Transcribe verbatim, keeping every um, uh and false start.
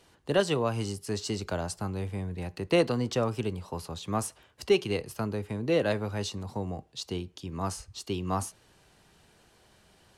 で、ラジオは平日しちじからスタンド エフエム でやってて、土日はお昼に放送します。不定期でスタンド エフエム でライブ配信の方もしていきます。しています。